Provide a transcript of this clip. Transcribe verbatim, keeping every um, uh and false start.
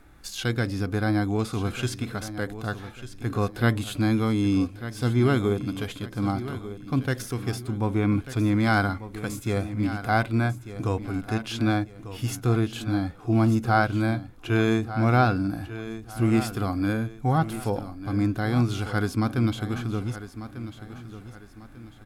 strzegać zabierania głosu we wszystkich aspektach tego tragicznego i zawiłego jednocześnie tematu. Kontekstów jest tu bowiem co niemiara. Kwestie militarne, geopolityczne, historyczne, humanitarne czy moralne. Z drugiej strony łatwo, pamiętając, że charyzmatem naszego środowiska